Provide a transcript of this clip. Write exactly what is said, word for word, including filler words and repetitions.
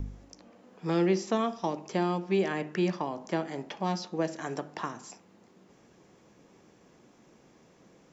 Marrison Hotel V I P Hotel and Tuas West Underpass